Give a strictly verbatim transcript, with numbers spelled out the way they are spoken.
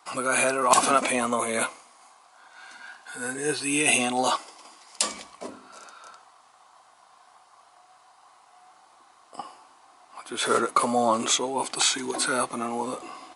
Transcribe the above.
Look, I had it off in a panel here. And then there's the air handler. I just heard it come on, so we'll have to see what's happening with it.